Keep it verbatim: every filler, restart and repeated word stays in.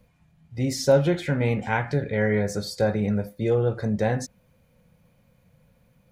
These subjects remain active areas of study in the field of condensed